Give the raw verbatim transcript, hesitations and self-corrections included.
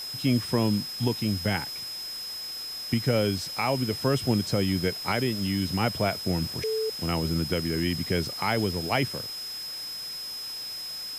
from looking back, because I'll be the first one to tell you that I didn't use my platform for when I was in the W W E because I was a lifer.